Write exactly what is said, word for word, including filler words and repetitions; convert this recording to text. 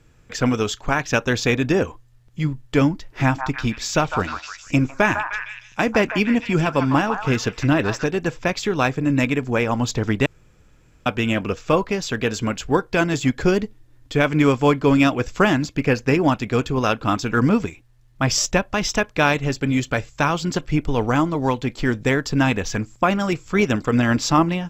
some of those quacks out there say to do. You don't have to keep suffering. In fact, I bet even if you have a mild case of tinnitus that it affects your life in a negative way almost every day. Not being able to focus or get as much work done as you could, to having to avoid going out with friends because they want to go to a loud concert or movie. My step-by-step guide has been used by thousands of people around the world to cure their tinnitus and finally free them from their insomnia,